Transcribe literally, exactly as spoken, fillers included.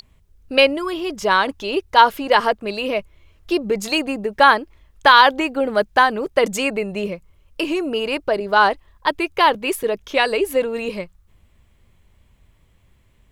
ਮੈਨੂੰ ਇਹ ਜਾਣ ਕੇ ਕਾਫ਼ੀ ਰਾਹਤ ਮਿਲੀ ਹੈ ਕੀ ਬਿਜਲੀ ਦੀ ਦੁਕਾਨ ਤਾਰ ਦੀ ਗੁਣਵੱਤਾ ਨੂੰ ਤਰਜੀਹ ਦਿੰਦੀ ਹੈ। ਇਹ ਮੇਰੇ ਪਰਿਵਾਰ ਅਤੇ ਘਰ ਦੀ ਸੁਰੱਖਿਆ ਲਈ ਜ਼ਰੂਰੀ ਹੈ।